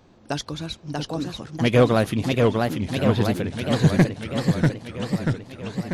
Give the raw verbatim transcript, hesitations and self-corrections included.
Das cosas, das cosas. Me quedo con la definición. Me quedo con la definición. No sé si es diferente.